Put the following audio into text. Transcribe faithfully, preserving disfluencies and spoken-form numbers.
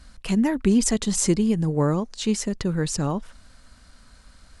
"Can there be such a city in the world?" she said to herself.